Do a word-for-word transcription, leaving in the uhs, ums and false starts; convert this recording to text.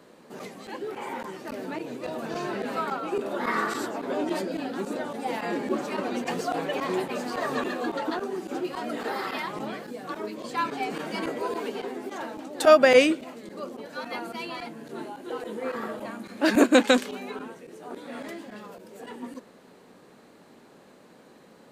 Toby.